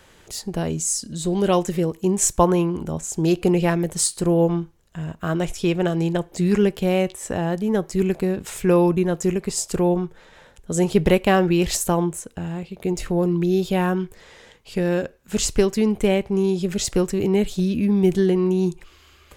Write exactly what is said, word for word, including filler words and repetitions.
Dat is zonder al te veel inspanning, dat is mee kunnen gaan met de stroom, uh, aandacht geven aan die natuurlijkheid, uh, die natuurlijke flow, die natuurlijke stroom. Dat is een gebrek aan weerstand. Uh, je kunt gewoon meegaan. Je verspilt je tijd niet, je verspilt je energie, je middelen niet.